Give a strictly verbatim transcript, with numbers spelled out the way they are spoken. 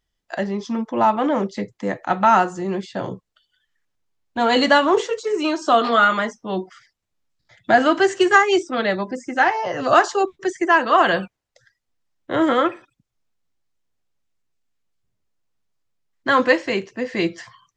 A gente não pulava, não. Tinha que ter a base no chão. Não, ele dava um chutezinho só no ar, mais pouco. Mas vou pesquisar isso, mulher. Vou pesquisar. é, Eu acho que vou pesquisar agora. Aham. Não, perfeito, perfeito.